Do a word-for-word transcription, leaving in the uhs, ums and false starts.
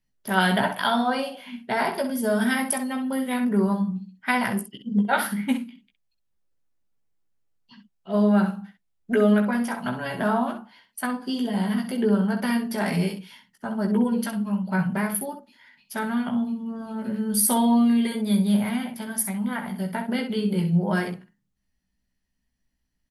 Trời đất ơi, đã cho bây giờ hai trăm năm mươi gram đường, hai lạng rưỡi đó. Ừ, đường là quan trọng lắm đấy đó. Sau khi là cái đường nó tan chảy, xong rồi đun trong vòng khoảng ba phút cho nó ừ, sôi lên nhẹ nhẹ cho nó sánh lại rồi tắt bếp đi để nguội.